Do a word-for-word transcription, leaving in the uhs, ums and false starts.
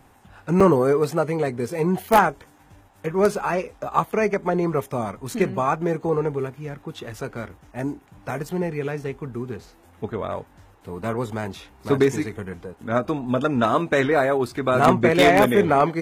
No, no, it was nothing like this. In fact, it was I after I kept my name Raftaar. उसके hmm. बाद मेरे को उन्होंने बोला कि यार कुछ ऐसा कर. And that is when I realized I could do this. Okay, wow. So that was Manch. So basically, did that. हाँ तो मतलब नाम पहले आया उसके बाद नाम पहले आया फिर नाम के